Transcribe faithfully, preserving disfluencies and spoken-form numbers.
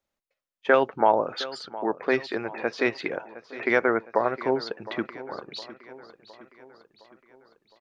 Shelled mollusks were placed in the Testacea, together with barnacles and tube worms.